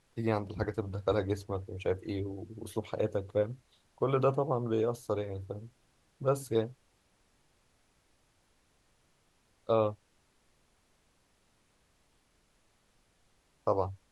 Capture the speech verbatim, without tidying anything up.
تيجي عند الحاجات اللي بتدخلها جسمك ومش عارف ايه و- واسلوب حياتك، فاهم؟ كل ده طبعا بيأثر يعني، فاهم؟ بس يعني. اه، طبعا.